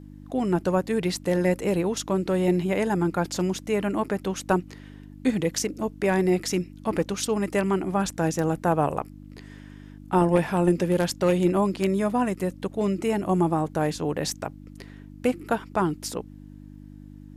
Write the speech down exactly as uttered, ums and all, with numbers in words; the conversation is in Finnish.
Kunnat ovat yhdistelleet eri uskontojen ja elämänkatsomustiedon opetusta yhdeksi oppiaineeksi opetussuunnitelman vastaisella tavalla. Aluehallintovirastoihin onkin jo valitettu kuntien omavaltaisuudesta. Pekka Pantsu.